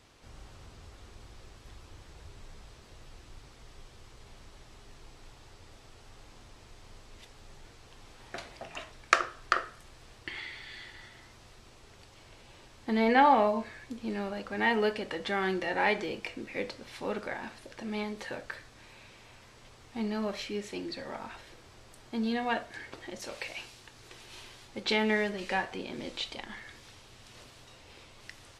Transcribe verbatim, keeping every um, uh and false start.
And I know, you know, like when I look at the drawing that I did compared to the photograph that the man took, I know a few things are off. And you know what? It's okay. I generally got the image down.